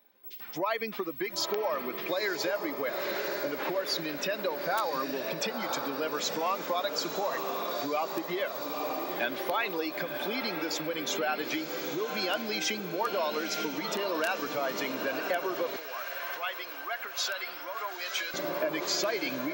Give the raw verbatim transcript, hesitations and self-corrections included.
Driving for the big score with players everywhere. And of course, Nintendo Power will continue to deliver strong product support throughout the year. And finally, completing this winning strategy, we'll be unleashing more dollars for retailer advertising than ever before, driving record-setting roto inches and exciting